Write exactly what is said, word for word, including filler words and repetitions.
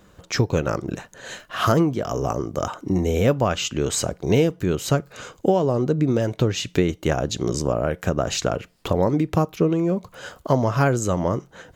çok önemli. Hangi alanda neye başlıyorsak, ne yapıyorsak o alanda bir mentorship'e ihtiyacımız var arkadaşlar. Tamam, bir patronun yok ama her zaman